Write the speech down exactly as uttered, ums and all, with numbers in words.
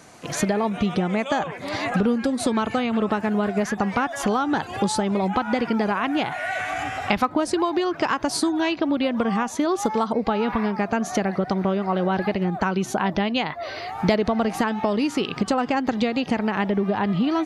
sedalam tiga meter. Beruntung Sumarto yang merupakan warga setempat selamat usai melompat dari kendaraannya. Evakuasi mobil ke atas sungai kemudian berhasil setelah upaya pengangkatan secara gotong royong oleh warga dengan tali seadanya. Dari pemeriksaan polisi, kecelakaan terjadi karena ada dugaan hilang